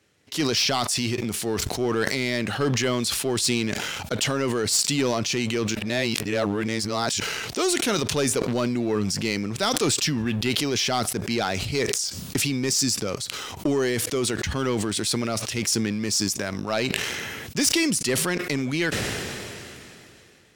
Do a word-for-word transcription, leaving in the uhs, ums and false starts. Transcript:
ridiculous shots he hit in the fourth quarter, and Herb Jones forcing a turnover, a steal on Shai Gilgeous-Alexander. Those are kind of the plays that won New Orleans game, and without those two ridiculous shots that B I hits, if he misses those, or if those are turnovers or someone else takes them and misses them, right? This game's different, and we are